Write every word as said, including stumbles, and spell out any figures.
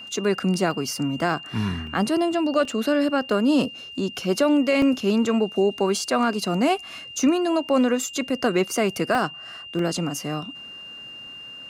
출입을 금지하고 있습니다. 음. 안전행정부가 조사를 해봤더니 이 개정된 개인정보보호법을 시정하기 전에 주민등록번호를 수집했던 웹사이트가 놀라지 마세요.